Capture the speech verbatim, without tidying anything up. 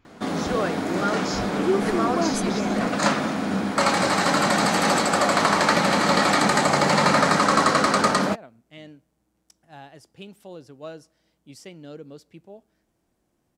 Джой, молчи, ты молчишь. And uh, as painful as it was, you say no to most people.